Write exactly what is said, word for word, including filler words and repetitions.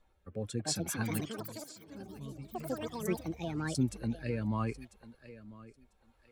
robotics and handling and A M I